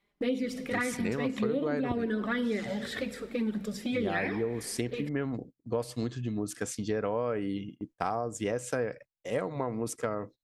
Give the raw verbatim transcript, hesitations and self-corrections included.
Deze is te krijgen in twee kleuren, blauw en oranje, en geschikt voor kinderen tot vier jaar. E aí eu sempre ik... mesmo gosto muito de música assim de herói e tal, e essa é uma música